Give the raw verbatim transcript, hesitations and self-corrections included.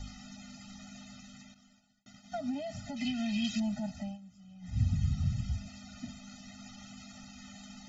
Обрезка древовидной гортензии.